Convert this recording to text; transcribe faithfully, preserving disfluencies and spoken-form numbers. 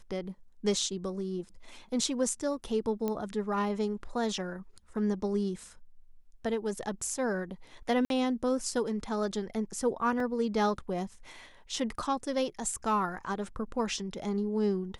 affected. This she believed, and she was still capable of deriving pleasure from the belief. But it was absurd that a man both so intelligent and so honorably dealt with should cultivate a scar out of proportion to any wound.